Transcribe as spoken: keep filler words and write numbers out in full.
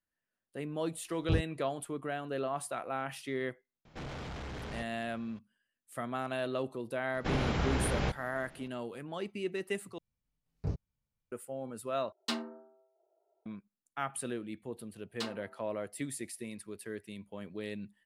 they might struggle in going to a ground they lost that last year. Um, Fermanagh, local derby, Brewster Park, you know, it might be a bit difficult to form as well. Um, absolutely put them to the pin of their collar. two sixteen to a thirteen point win.